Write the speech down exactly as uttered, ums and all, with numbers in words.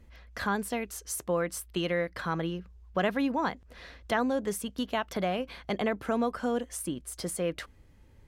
Concerts, sports, theater, comedy, whatever you want. Download the SeatGeek app today and enter promo code SEATS to save twenty